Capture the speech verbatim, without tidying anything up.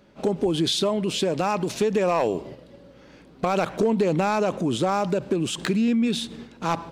Composição do Senado Federal para condenar a acusada pelos crimes